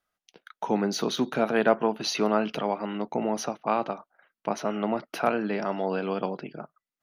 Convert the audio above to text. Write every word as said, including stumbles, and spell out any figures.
Comenzó su carrera profesional trabajando como azafata, pasando más tarde a modelo erótica.